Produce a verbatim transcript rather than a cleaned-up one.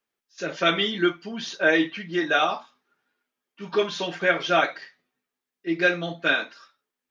Sa famille le pousse à étudier l'art, tout comme son frère Jacques, également peintre.